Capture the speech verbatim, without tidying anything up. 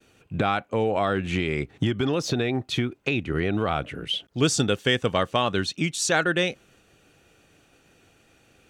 Dot org. You've been listening to Adrian Rogers. Listen to Faith of Our Fathers each Saturday